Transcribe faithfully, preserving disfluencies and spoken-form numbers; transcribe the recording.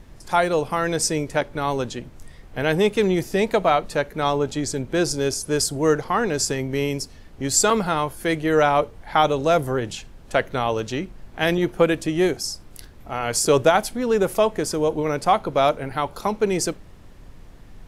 titled Harnessing Technology. And I think when you think about technologies in business, this word harnessing means you somehow figure out how to leverage technology and you put it to use. Uh, so that's really the focus of what we want to talk about and how companies